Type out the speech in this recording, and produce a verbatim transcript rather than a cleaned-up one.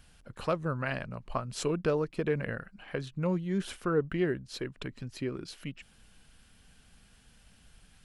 A clever man, upon so delicate an errand, has no use for a beard save to conceal his features.